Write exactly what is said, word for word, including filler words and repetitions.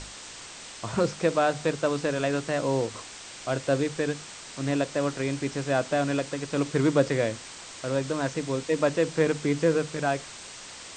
और उसके बाद फिर तब उसे रियलाइज होता है ओ, और तभी फिर उन्हें लगता है वो ट्रेन पीछे से आता है, उन्हें लगता है कि चलो फिर भी बच गए, और वो एकदम ऐसे ही बोलते बचे, फिर पीछे से फिर आ